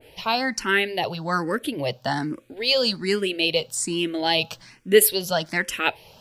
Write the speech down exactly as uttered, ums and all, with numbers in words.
entire time that we were working with them really, really made it seem like this was like their top